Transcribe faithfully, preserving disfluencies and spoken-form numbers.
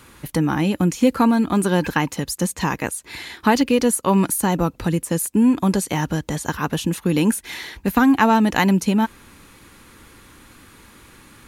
elften Mai und hier kommen unsere drei Tipps des Tages. Heute geht es um Cyborg-Polizisten und das Erbe des arabischen Frühlings. Wir fangen aber mit einem Thema